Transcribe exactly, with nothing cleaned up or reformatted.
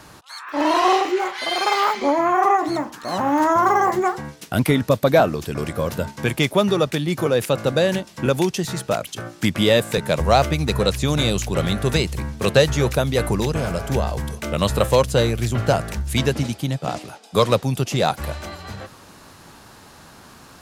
Anche il pappagallo te lo ricorda, perché quando la pellicola è fatta bene, la voce si sparge. P P F, car wrapping, decorazioni e oscuramento vetri. Proteggi o cambia colore alla tua auto. La nostra forza è il risultato. Fidati di chi ne parla. Gorla punto C H